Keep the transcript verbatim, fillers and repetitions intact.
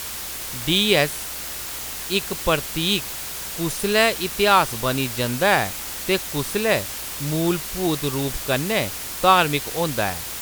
DS. इक प्रतीक कुसलै इतिहास बनी जंदा ऐ ते कुसलै मूलभूत रूप कन्नै धार्मिक होंदा ऐ।